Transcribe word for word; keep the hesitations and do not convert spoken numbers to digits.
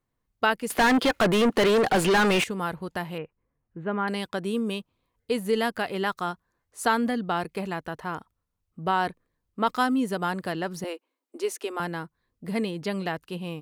पाकिस्तान के कदीम तरीन अज़ला में शुमार होता है। ज़माने क़दीम में इस ज़िला का इलाक़ा सांदल बार कहलाता था। बार मक़ामी ज़बान का लफ़्ज़ है जिसके माना घने जंगलात के हैं।